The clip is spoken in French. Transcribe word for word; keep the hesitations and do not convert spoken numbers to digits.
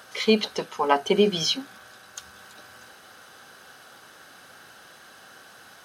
Script pour la télévision.